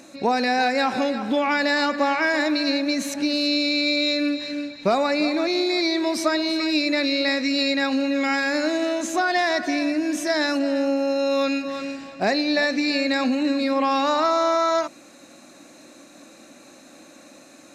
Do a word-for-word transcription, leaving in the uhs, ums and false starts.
ولا يحض على طعام المسكين فويل للمصلين الذين هم عن صلاتهم ساهون الذين هم يراءون